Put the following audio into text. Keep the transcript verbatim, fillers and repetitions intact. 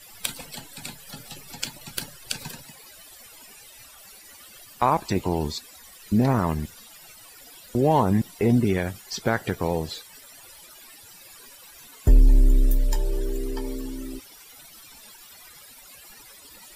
Opticals. Noun. one. India. Spectacles.